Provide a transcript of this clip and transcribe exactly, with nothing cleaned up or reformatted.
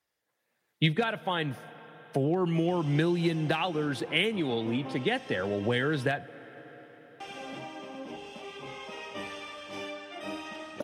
You've got to find four more million dollars annually to get there. Well, where is that